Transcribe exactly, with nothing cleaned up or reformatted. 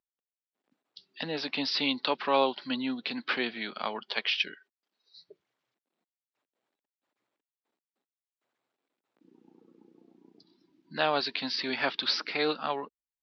And as you can see in top rollout menu, we can preview our texture. Now as you can see, we have to scale our